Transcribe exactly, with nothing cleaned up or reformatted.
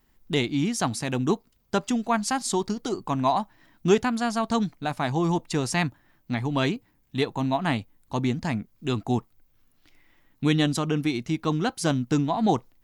Để ý dòng xe đông đúc, tập trung quan sát số thứ tự con ngõ, người tham gia giao thông lại phải hồi hộp chờ xem ngày hôm ấy liệu con ngõ này có biến thành đường cụt. Nguyên nhân do đơn vị thi công lấp dần từng ngõ một,